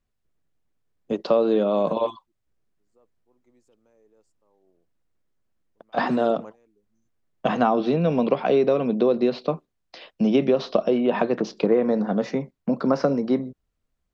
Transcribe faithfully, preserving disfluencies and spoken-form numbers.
ايطاليا اه. بالظبط، برج بيزا المائل يا اسطى و... والمعابد احنا الرومانية اللي هناك. احنا عاوزين لما نروح اي دولة من الدول دي يا اسطى، نجيب يا اسطى اي حاجة تذكارية منها، ماشي؟ ممكن مثلا نجيب